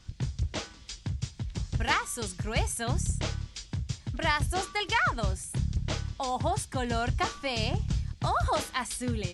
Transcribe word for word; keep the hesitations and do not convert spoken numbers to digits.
Brazos gruesos. Brazos delgados. Ojos color café. Ojos azules.